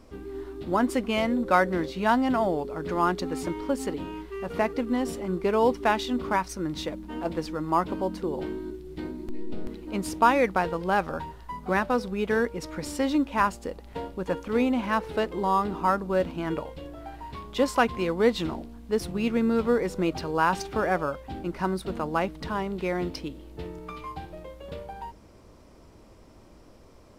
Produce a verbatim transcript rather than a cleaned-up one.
Once again, gardeners young and old are drawn to the simplicity, effectiveness, and good old-fashioned craftsmanship of this remarkable tool. Inspired by the lever, Grandpa's weeder is precision casted with a three and a half foot long hardwood handle. Just like the original, this weed remover is made to last forever and comes with a lifetime guarantee.